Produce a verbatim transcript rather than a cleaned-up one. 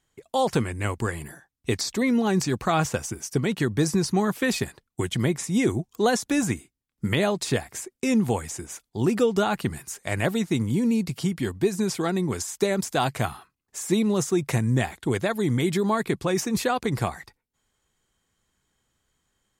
The ultimate no-brainer. It streamlines your processes to make your business more efficient, which makes you less busy. Mail checks, invoices, legal documents, and everything you need to keep your business running with Stamps dot com. Seamlessly connect with every major marketplace and shopping cart.